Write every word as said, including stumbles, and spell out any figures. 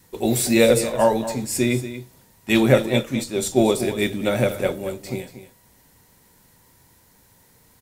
O C S or R O T C, they would have to increase their scores if they do not have that one ten.